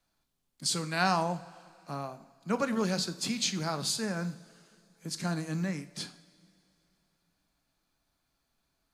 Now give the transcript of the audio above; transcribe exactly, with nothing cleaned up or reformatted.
And so now, uh, nobody really has to teach you how to sin. It's kind of innate.